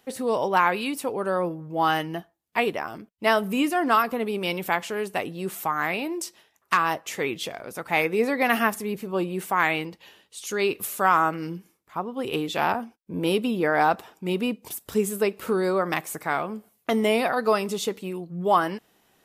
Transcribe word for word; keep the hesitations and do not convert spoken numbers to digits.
who will allow you to order one item. Now, these are not going to be manufacturers that you find at trade shows, okay? These are going to have to be people you find straight from probably Asia, maybe Europe, maybe places like Peru or Mexico, and they are going to ship you one